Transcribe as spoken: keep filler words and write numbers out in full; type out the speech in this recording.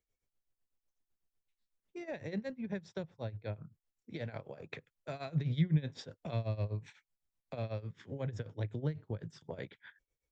Yeah, and then you have stuff like, um, you know, like, uh, the units of of what is it? Like, liquids, like